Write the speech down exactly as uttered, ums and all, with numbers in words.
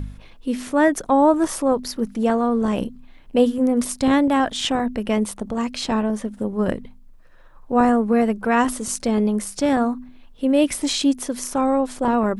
He floods all the slopes with yellow light, making them stand out sharp against the black shadows of the wood, while where the grass is standing still, he makes the sheets of sorrel flower